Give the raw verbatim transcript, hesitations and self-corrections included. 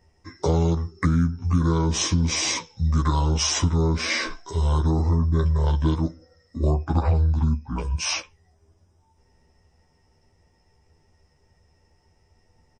are deep grasses, grass rush, arrowhead and other water-hungry plants.